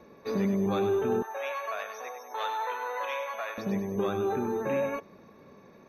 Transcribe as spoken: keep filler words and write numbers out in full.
six one two three five six one two three five six one two three